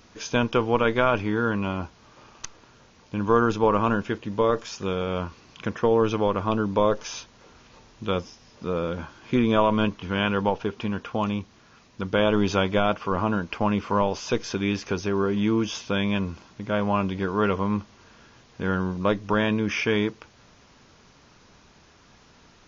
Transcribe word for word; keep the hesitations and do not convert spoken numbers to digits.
extent of what I got here, and uh, the inverter is about a hundred fifty bucks. The controller is about a hundred bucks. The the heating element, they're about fifteen or twenty. The batteries I got for a hundred twenty for all six of these because they were a used thing, and the guy wanted to get rid of them. They're in like brand new shape.